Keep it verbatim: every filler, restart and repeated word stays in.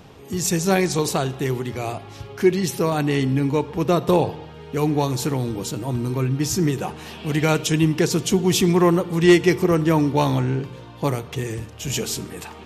이 세상에서 살 때 우리가 그리스도 안에 있는 것보다도 영광스러운 것은 없는 걸 믿습니다. 우리가 주님께서 죽으심으로 우리에게 그런 영광을 허락해 주셨습니다.